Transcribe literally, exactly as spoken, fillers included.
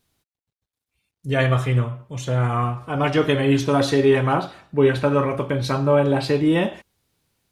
Ya imagino. O sea, además yo que me he visto la serie y demás, voy a estar todo el rato pensando en la serie